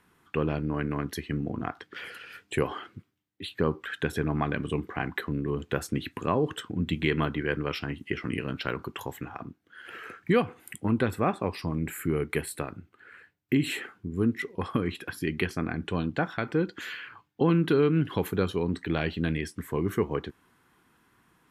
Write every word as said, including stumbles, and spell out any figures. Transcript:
Dollar neunundneunzig im Monat. Tja, ich glaube, dass der normale Amazon Prime-Kunde das nicht braucht und die Gamer, die werden wahrscheinlich eh schon ihre Entscheidung getroffen haben. Ja, und das war's auch schon für gestern. Ich wünsche euch, dass ihr gestern einen tollen Tag hattet und ähm, hoffe, dass wir uns gleich in der nächsten Folge für heute